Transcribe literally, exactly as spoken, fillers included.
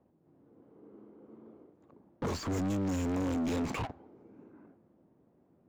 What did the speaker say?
Позвони моему агенту.